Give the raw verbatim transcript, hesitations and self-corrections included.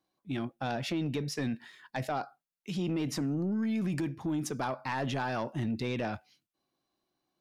you know, uh, Shane Gibson, I thought he made some really good points about agile and data.